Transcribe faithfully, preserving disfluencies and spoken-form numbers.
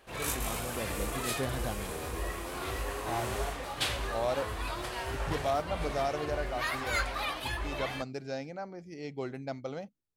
यहाँ जाने और इसके बाद ना बाजार वगैरह काफी है, क्योंकि जब मंदिर जाएंगे ना हम इसी एक गोल्डन टेम्पल में